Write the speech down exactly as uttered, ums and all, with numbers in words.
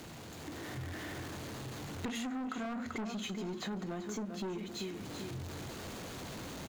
Биржевой крах тысяча девятьсот двадцать девять.